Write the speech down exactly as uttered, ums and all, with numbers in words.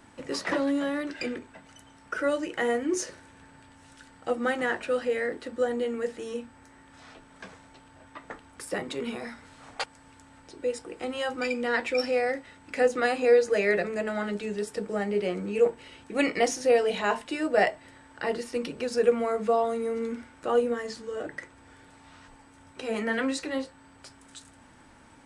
Take this curling iron and curl the ends of my natural hair to blend in with the extension hair. So basically any of my natural hair, because my hair is layered, I'm going to want to do this to blend it in. You don't, you wouldn't necessarily have to, but I just think it gives it a more volume, volumized look. Okay, and then I'm just going to